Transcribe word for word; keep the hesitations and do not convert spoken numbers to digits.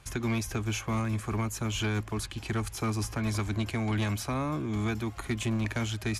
Z tego miejsca wyszła informacja, że polski kierowca zostanie zawodnikiem Williamsa. Według dziennikarzy tej